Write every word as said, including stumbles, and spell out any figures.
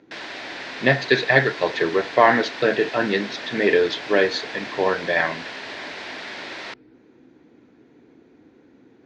Next is agriculture, where farmers planted onions, tomatoes, rice, and corn abound.